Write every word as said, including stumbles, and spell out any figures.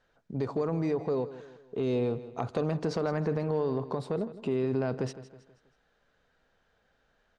de jugar un videojuego. Eh, actualmente solamente tengo dos consolas, que es la P C